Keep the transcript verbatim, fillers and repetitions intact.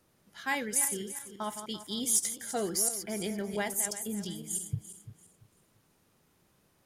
Piracy off the east coast and in the West Indies.